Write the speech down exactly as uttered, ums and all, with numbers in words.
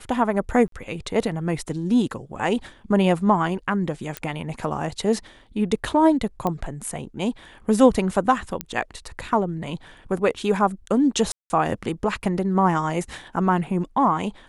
after having appropriated, in a most illegal way, money of mine and of Yevgeny Nikolaevич's, you decline to compensate me, resorting for that object to calumny, with which you have unjustifiably blackened in my eyes a man whom I,